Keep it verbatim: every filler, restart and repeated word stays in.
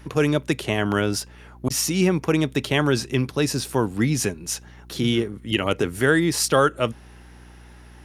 putting up the cameras. We see him putting up the cameras in places for reasons. He, you know, at the very start of